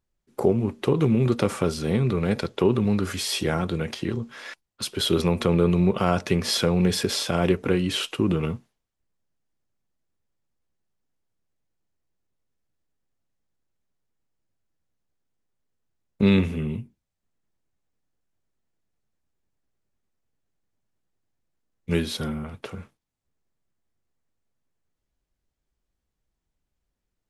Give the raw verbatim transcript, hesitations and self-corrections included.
Como todo mundo tá fazendo, né? Tá todo mundo viciado naquilo. As pessoas não estão dando mu- a atenção necessária para isso tudo, né? Uhum. Exato.